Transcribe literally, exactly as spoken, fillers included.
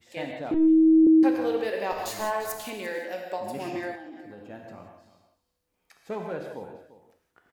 Talk a little bit about Charles Kinnaird of Baltimore, Maryland. To the Gentiles. So verse four.